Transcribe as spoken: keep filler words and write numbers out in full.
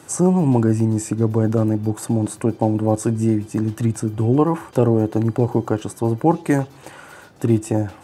Цены в магазине Сигабай данный бокс-монт стоит, по-моему, двадцать девять или тридцать долларов. Второе — это неплохое качество сборки. Третье